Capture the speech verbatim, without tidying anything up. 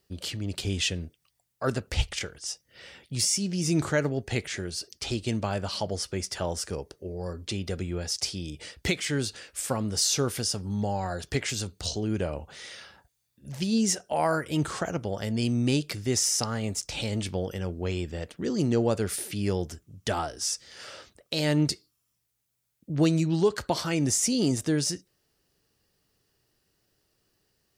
and communication are the pictures. You see these incredible pictures taken by the Hubble Space Telescope or J W S T, pictures from the surface of Mars, pictures of Pluto. These are incredible, and they make this science tangible in a way that really no other field does. And when you look behind the scenes, there's